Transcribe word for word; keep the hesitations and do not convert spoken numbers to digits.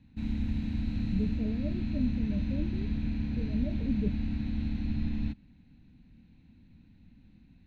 De salarissen fan november sille net útbetaald.